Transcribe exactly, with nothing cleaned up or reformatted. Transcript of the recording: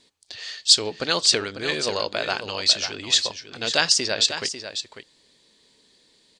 So being able to remove a little bit of that noise is really useful. And Audacity is actually quite